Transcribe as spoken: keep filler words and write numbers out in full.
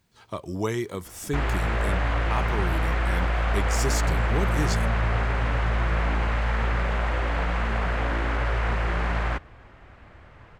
uh, way of thinking and operating and existing? What is it?